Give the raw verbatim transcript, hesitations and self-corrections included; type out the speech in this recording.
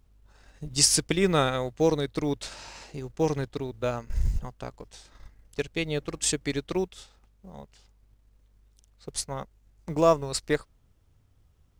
Дисциплина, упорный труд и упорный труд, да, вот так вот. Терпение и труд все перетрут. Вот. Собственно, главный успех